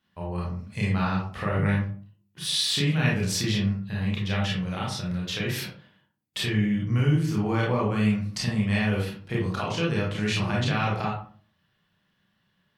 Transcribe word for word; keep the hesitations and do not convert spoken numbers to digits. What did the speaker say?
our um, M R program, she made the decision uh, in conjunction with us and the chief to move the wellbeing team out of people and culture, the traditional H R department,